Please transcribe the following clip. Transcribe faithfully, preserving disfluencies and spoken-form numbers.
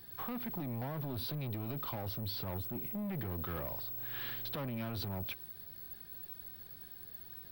perfectly marvelous singing duo that calls themselves the Indigo Girls, starting out as an alternative